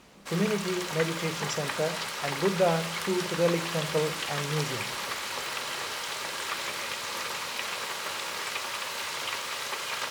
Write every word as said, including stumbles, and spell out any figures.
Community Meditation Center and Buddha Tooth Relic Temple and Museum.